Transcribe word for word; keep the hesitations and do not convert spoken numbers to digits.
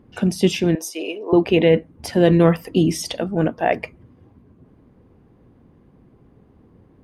constituency located to the northeast of Winnipeg.